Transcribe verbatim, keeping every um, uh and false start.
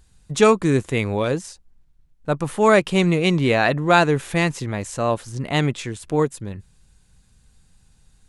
The joke of the thing was that before I came to India, I'd rather fancied myself as an amateur sportsman.